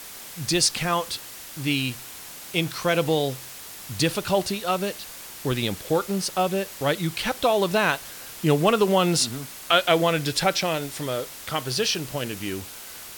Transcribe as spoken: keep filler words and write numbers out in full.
discount the incredible difficulty of it or the importance of it, right? You kept all of that. You know, one of the ones mm-hmm. I, I wanted to touch on from a composition point of view